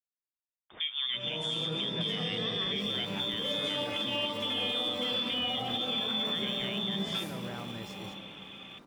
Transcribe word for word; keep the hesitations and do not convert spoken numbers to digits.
around this is